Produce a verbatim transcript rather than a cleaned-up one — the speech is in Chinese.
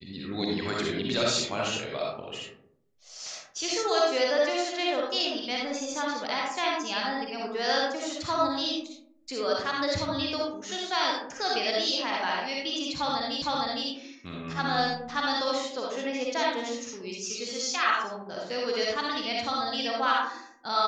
你如果你会觉得你比较喜欢谁吧，或者是。其实我觉得就是这种电影里面那些像什么 X 战警啊，那里面我觉得就是超能力者他们的超能力都不是算特别的厉害吧，因为毕竟超能力超能力，嗯、他们他们都是总是那些战争是处于其实是下风的，所以我觉得他们里面超能力的话，呃，